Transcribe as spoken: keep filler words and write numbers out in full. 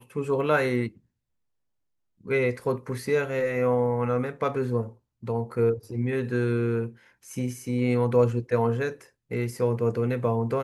toujours là et, et trop de poussière et on n'a même pas besoin. Donc, euh, c'est mieux de, si, si on doit jeter, on jette et si on doit donner, bah, on donne.